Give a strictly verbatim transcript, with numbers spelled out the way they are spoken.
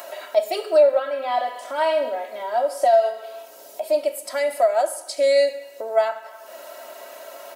I think we're running out of time right now, so I think it's time for us to wrap